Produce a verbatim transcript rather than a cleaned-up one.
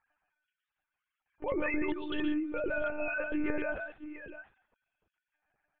ومن يضلل فلا هادي له